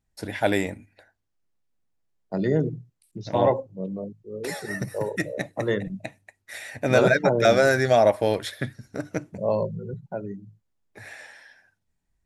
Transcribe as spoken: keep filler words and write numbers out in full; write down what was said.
مصري حاليا. حاليا. اه. مستعرف ما ما- ايش المستوى حاليا. انا بلاش اللعيبه حاليا. التعبانه دي ما اعرفهاش. اه بلاش حاليا.